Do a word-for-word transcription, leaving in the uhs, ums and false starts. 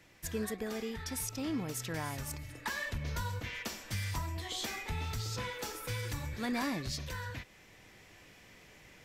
Skin's ability to stay moisturized. Laneige.